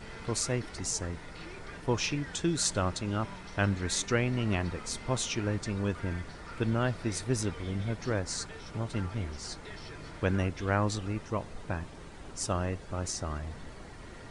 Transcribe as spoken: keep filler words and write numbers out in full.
for safety's sake, for she too starting up and restraining and expostulating with him, the knife is visible in her dress, not in his, when they drowsily drop back, side by side.